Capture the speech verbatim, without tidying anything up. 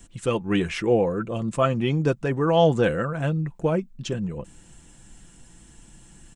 He felt reassured on finding that they were all there and quite genuine.